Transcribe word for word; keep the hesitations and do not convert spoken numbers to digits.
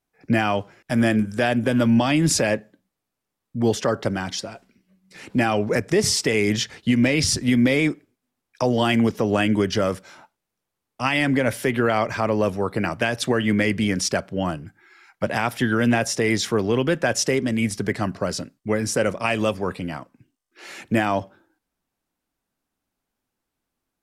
Now, and then, then, then the mindset will start to match that. Now, at this stage, you may, you may align with the language of, I am going to figure out how to love working out. That's where you may be in step one. But after you're in that stage for a little bit, that statement needs to become present, where instead of I love working out. Now,